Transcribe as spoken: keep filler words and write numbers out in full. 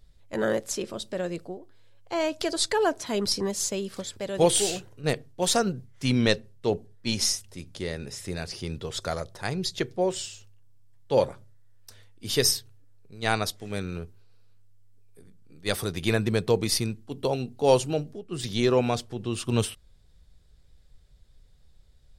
έναν έτσι ύφος περιοδικού. Ε, και το Scarlet Times είναι σε ύφος περιοδικού. Πώς, ναι, πώς αντιμετωπίστηκε στην αρχή το Scarlet Times και πώς τώρα? Είχες μια, ας πούμε, διαφορετική αντιμετώπιση που τον κόσμο, που τους γύρω μας, που τους γνωστούς?